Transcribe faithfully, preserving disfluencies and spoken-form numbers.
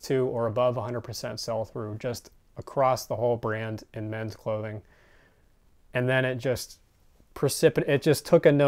to or above one hundred percent sell-through just across the whole brand in men's clothing. And then it just precipitated, it just took a